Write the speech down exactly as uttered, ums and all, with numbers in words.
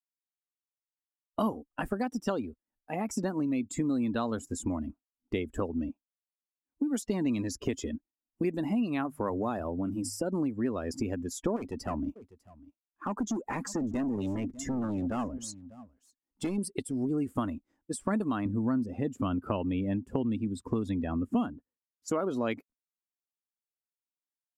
Oh, I forgot to tell you. I accidentally made two million dollars this morning, Dave told me. We were standing in his kitchen. We had been hanging out for a while when he suddenly realized he had this story to tell me. How could you accidentally make two million dollars? James, it's really funny. This friend of mine who runs a hedge fund called me and told me he was closing down the fund. So I was like,